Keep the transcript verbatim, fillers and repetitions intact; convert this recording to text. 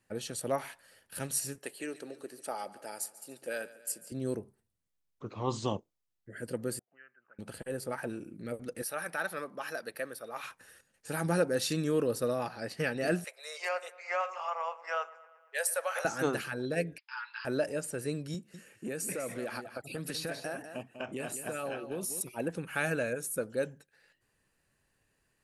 معلش يا صلاح، خمسة ستة كيلو انت ممكن تدفع بتاع ستين تا- ستين يورو. بتهزر. وحياة ربنا ستين يورو. انت متخيل يا صلاح المبلغ؟ يا صلاح انت عارف انا بحلق بكام يا صلاح؟ صلاح أنا بحلق ب عشرين يورو يا صلاح يعني ألف جنيه. يا يا نهار ابيض. يا اسطى بحلق عند يس. حلاق، عند حلاق يا اسطى زنجي. يا اسطى بيح- فاتحين في الشقه. يا اسطى وبص حالتهم حاله يا اسطى بجد.